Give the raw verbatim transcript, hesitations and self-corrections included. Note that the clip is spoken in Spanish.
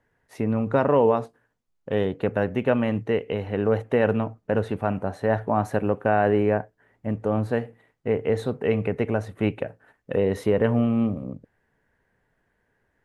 Si nunca robas, eh, que prácticamente es lo externo, pero si fantaseas con hacerlo cada día, entonces, eh, ¿eso en qué te clasifica? Eh, si eres un,